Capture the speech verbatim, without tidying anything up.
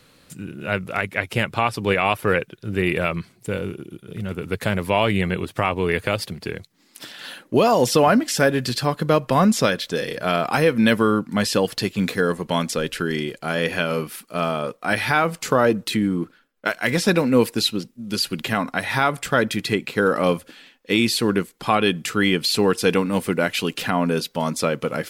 I, I, I can't possibly offer it the um, the you know the, the kind of volume it was probably accustomed to. Well, so I'm excited to talk about bonsai today. Uh, I have never myself taken care of a bonsai tree. I have uh, I have tried to. I guess I don't know if this was this would count. I have tried to take care of a sort of potted tree of sorts. I don't know if it would actually count as bonsai, but I